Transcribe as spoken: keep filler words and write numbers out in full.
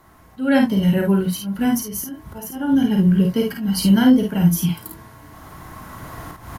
Durante la Revolución Francesa pasaron a la Biblioteca Nacional de Francia.